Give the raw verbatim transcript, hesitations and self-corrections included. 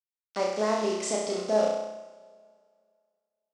I gladly accepted both.